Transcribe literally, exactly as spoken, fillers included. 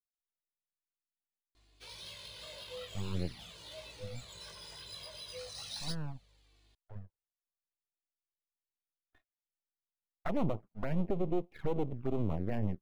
Ama bak bence de bir şöyle bir durum var. Yani